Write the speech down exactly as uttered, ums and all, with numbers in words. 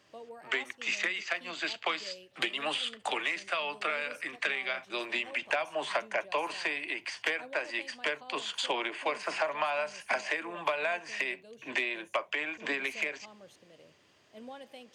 veintiséis años después, venimos con esta otra entrega donde invitamos a catorce expertas y expertos sobre Fuerzas Armadas a hacer un balance del papel del ejército.